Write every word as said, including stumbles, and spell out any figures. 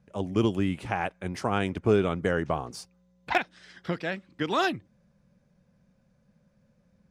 a Little League hat and trying to put it on Barry Bonds. Okay, good line.